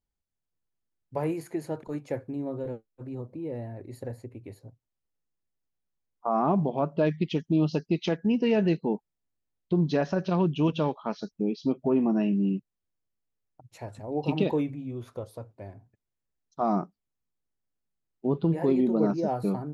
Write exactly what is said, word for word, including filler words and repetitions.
भाई इसके साथ कोई चटनी वगैरह भी होती है इस रेसिपी के साथ? हाँ, बहुत टाइप की चटनी हो सकती है। चटनी तो यार देखो, तुम जैसा चाहो जो चाहो खा सकते हो, इसमें कोई मनाही नहीं है। अच्छा अच्छा, वो ठीक हम है। कोई भी यूज कर सकते हैं? हाँ, वो तुम यार कोई ये भी तो बना बढ़िया सकते हो। आसान